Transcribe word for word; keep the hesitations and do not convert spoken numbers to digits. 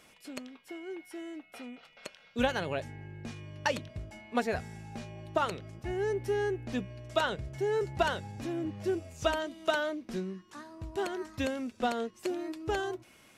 ツンツンツンツン裏なのこれ。はい間違えた。パントゥントゥントゥパントゥンパントゥントゥンパンパントゥンパントゥンパントゥンパン